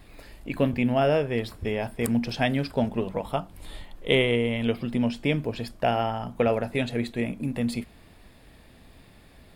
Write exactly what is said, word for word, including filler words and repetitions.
y continuada desde hace muchos años con Cruz Roja. Eh, en los últimos tiempos esta colaboración se ha visto intensificada